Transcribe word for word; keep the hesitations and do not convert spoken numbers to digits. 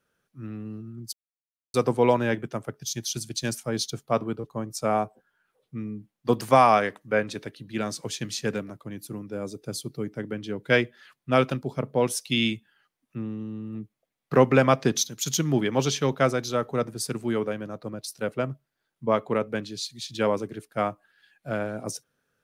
mm, zadowolony, jakby tam faktycznie trzy zwycięstwa jeszcze wpadły do końca, mm, do dwa, jak będzie taki bilans osiem siedem na koniec rundy A Z S-u, to i tak będzie ok. No ale ten Puchar Polski mm, problematyczny, przy czym mówię, może się okazać, że akurat wyserwują, dajmy na to mecz z Treflem, bo akurat będzie się działa zagrywka A Z